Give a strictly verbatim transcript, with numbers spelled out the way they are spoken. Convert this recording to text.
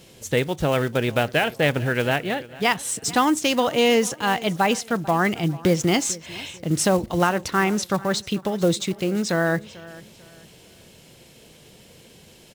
Stable, tell everybody about that if they haven't heard of that yet. Yes, Stall and Stable is uh, advice for barn and business. And so a lot of times for horse people, those two things are